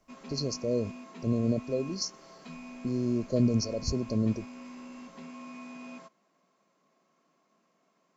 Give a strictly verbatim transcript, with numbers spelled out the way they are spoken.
entusiasta de tener una playlist y condensar absolutamente